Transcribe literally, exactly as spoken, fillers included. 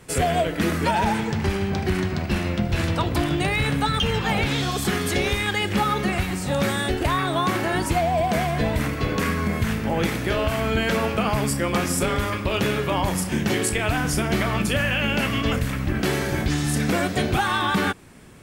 C'est le plus belle. Quand on est pas bourré, on se tire des bordées sur un quarante-deuxième. On rigole et on danse comme un symbole de danse jusqu'à la cinquantième. C'est peut-être pas